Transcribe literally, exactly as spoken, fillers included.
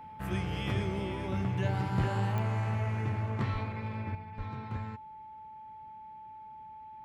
For you and I.